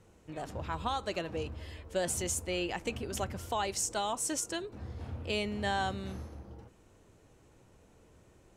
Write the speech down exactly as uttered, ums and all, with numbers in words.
and therefore how hard they're going to be, versus the, I think it was like a five-star system in um,